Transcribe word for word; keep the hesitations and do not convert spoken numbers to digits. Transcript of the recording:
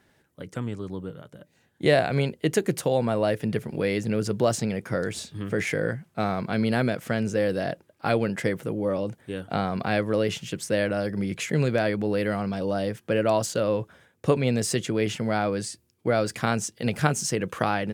Like, tell me a little bit about that. Yeah, I mean, it took a toll on my life in different ways, and it was a blessing and a curse, mm-hmm. for sure. Um, I mean, I met friends there that I wouldn't trade for the world. Yeah. Um, I have relationships there that are going to be extremely valuable later on in my life, but it also put me in this situation where I was where I was const- in a constant state of pride